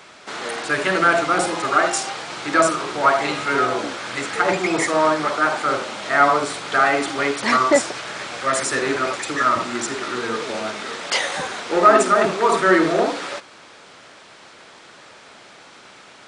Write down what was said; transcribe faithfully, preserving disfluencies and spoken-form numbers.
So you can imagine those sorts of rates, he doesn't require any food at all. He's capable of soaring like that for hours, days, weeks, months, or as I said, even up to two and a half years if it really required. Although today it was very warm,